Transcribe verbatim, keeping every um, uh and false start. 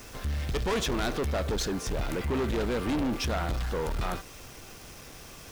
E poi c'è un altro dato essenziale, quello di aver rinunciato a